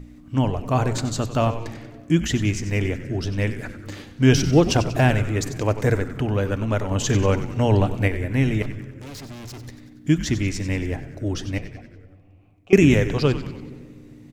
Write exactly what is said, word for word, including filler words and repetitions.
nolla kahdeksan nolla nolla yksi viisi neljä kuusi neljä. Myös WhatsApp-ääniviestit ovat tervetulleita. Numero on silloin nolla neljä neljä yksi viisi neljä kuusi neljä. Kirjeet osoittaa